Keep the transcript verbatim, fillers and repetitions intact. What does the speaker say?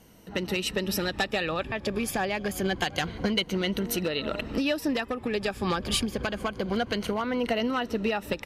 Pentru ei și pentru sănătatea lor ar trebui să aleagă sănătatea în detrimentul țigărilor. Eu sunt de acord cu legea fumatului și mi se pare foarte bună pentru oamenii care nu ar trebui afectați